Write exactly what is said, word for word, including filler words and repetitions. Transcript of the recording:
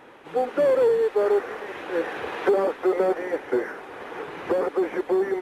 Półtorej chyba robiliśmy dla scenariuszy. Bardzo się boimy.